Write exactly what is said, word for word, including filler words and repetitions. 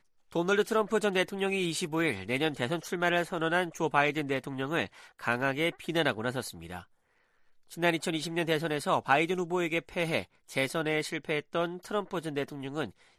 도널드 트럼프 전 대통령이 이십오일 내년 대선 출마를 선언한 조 바이든 대통령을 강하게 비난하고 나섰습니다. 지난 이천이십년 대선에서 바이든 후보에게 패해 재선에 실패했던 트럼프 전 대통령은